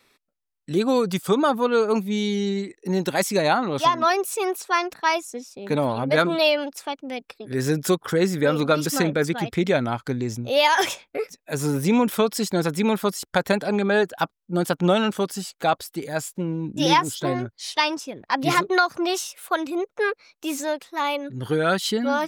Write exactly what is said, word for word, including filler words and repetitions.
Lego, die Firma wurde irgendwie in den dreißiger Jahren oder so. Ja, neunzehnhundertzweiunddreißig. Irgendwie. Genau. Haben wir haben, im Zweiten Weltkrieg. Wir sind so crazy, wir nee, haben sogar ein bisschen bei Wikipedia Zweiten. nachgelesen. Ja. Also siebenundvierzig, neunzehnhundertsiebenundvierzig Patent angemeldet, ab neunzehnhundertneunundvierzig gab es die ersten Die Lego-Steine. ersten Steinchen. Aber die, die hatten noch nicht von hinten diese kleinen Röhrchen. Röhrchen.